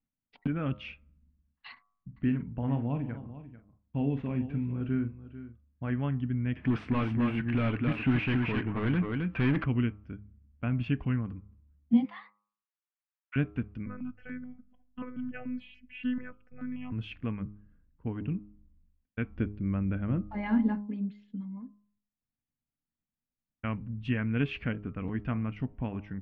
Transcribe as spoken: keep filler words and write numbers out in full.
Neden aç? Benim bana var ya, kaos itemları, hayvan gibi necklace'lar, yüzükler, bir sürü şey koydu böyle. Böyle trade'i kabul etti. Ben bir şey koymadım. Neden? Reddettim ben de trade'i. Yanlış bir şey mi yaptın, hani yanlışlıkla mı koydun? Reddettim ben de hemen. Bayağı ahlaklıymışsın ama. Ya G M'lere şikayet eder. O itemler çok pahalı çünkü.